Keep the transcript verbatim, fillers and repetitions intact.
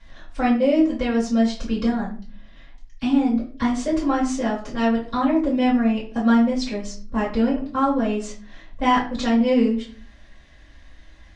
for I knew that there was much to be done, and I said to myself that I would honour the memory of my mistress by doing always that which I knew